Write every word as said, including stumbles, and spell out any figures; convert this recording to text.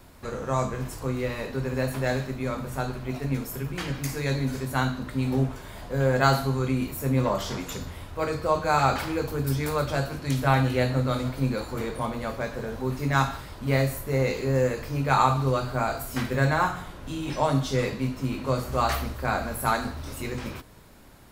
Roberts, koji je do devedeset devete bio ambasador Britanije u Srbiji, napisao jednu interesantnu knjigu Razgovori sa Miloševićem. Pored toga, knjiga koja je doživjela četvrto izdanje, jedna od onih knjiga koju je pomenjao Petar Arbutina, jeste knjiga Abdullaha Sidrana i on će biti gost Glasnika na Sadnju Sivetnik.